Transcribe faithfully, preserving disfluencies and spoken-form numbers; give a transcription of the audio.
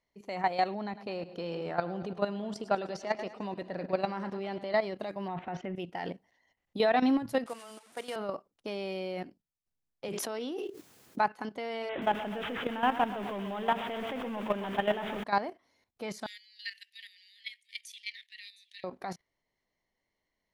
Dices, hay algunas que, que algún tipo de música o lo que sea, que es como que te recuerda más a tu vida entera y otra como a fases vitales. Yo ahora mismo estoy como en un periodo que estoy bastante, bastante obsesionada tanto con Mon Laferte como con Natalia Lafourcade, que son las dos, bueno, Mon es, es chilena, pero, pero casi